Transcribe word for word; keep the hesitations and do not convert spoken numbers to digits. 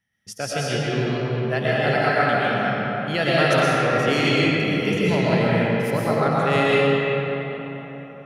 Estás en YouTube, dale a la campanita. Y además te quiero decir que Décimo Hombre forma parte de